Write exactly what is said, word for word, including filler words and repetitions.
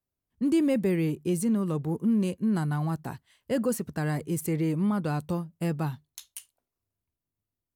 Ndị mebere ezinụlọ bụ nne, nna na nwata. E gosipụtara esere mmadụ atọ ebe a.